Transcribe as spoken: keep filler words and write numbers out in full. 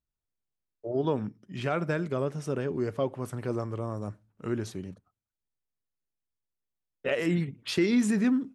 Oğlum Jardel Galatasaray'a UEFA Kupası'nı kazandıran adam. Öyle söyleyeyim. Ya, e, şeyi izledim.